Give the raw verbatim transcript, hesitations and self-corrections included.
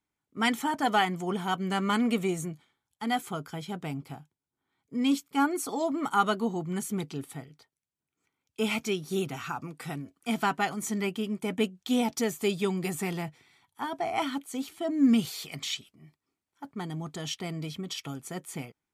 Mein Vater war ein wohlhabender Mann gewesen, ein erfolgreicher Banker. Nicht ganz oben, aber gehobenes Mittelfeld. Er hätte jede haben können. Er war bei uns in der Gegend der begehrteste Junggeselle, aber er hat sich für mich entschieden, hat meine Mutter ständig mit Stolz erzählt.